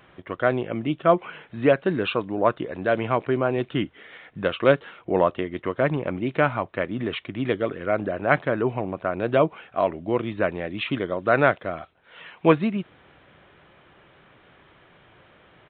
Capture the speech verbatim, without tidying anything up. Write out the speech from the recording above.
یەکگرتوەکانی ئەمریکا و زیاتر لە شەڕ وڵاتی ئەندامی هاوپەیمانێتی دەشڵێت وڵاتە یەکگرتوەکانی ئەمریکا هاوکاری لەشکری لەگەڵ ئێراندا ناکە لەو هەڵمەتانەدا و ئاڵوگۆڕی زانیاریشی لەگەڵدا ناکە. وەزیری